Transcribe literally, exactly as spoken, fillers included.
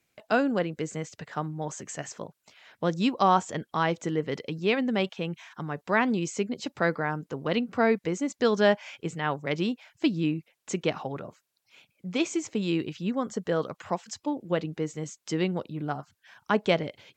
own wedding business to become more successful? Well, you asked and I've delivered. A year in the making, and my brand new signature program, the Wedding Pro Business Builder, is now ready for you to get hold of. This is for you if you want to build a profitable wedding business doing what you love. I get it.